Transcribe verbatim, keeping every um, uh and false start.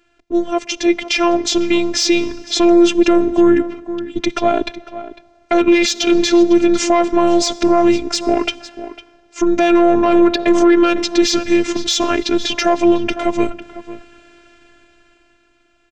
We'll have to take a chance on being seen so long as we don't group, he declared. At least until within five miles of the rallying spot. From then on, I want every man to disappear from sight and to travel undercover.